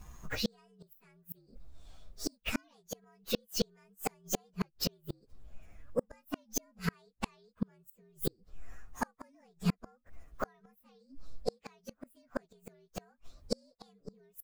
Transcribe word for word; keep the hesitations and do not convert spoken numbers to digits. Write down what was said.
Creative sanksi. Hikare demonstrasi saja terjadi. Upasaja bhai tarik mansuzi. সকলো অধ্যাপক কৰ্মচাৰী এই কাৰ্যসূচীৰ সৈতে জড়িত ই এম ইউৰ